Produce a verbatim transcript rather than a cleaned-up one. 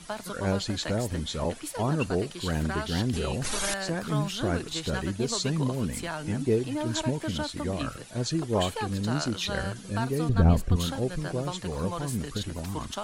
As he styled himself, Honorable Grande de Granville sat in his private study this same morning, engaged in smoking a cigar, as he rocked in an easy chair and gazed out through an open glass door upon the pretty lawn.